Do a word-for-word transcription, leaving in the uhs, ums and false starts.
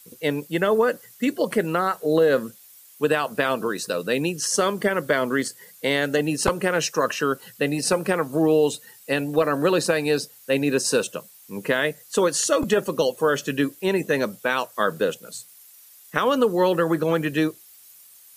And you know what? People cannot live without boundaries, though. They need some kind of boundaries, and they need some kind of structure. They need some kind of rules. And what I'm really saying is they need a system, okay? So it's so difficult for us to do anything about our business. How in the world are we going to do